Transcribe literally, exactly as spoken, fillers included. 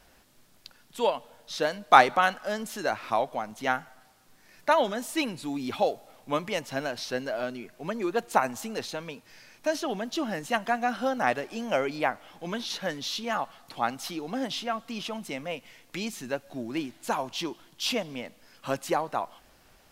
做神百般恩赐的好管家。当我们信主以后，我们变成了神的儿女，我们有一个崭新的生命。但是我们就很像刚刚喝奶的婴儿一样，我们很需要团契，我们很需要弟兄姐妹彼此的鼓励、造就、劝勉和教导。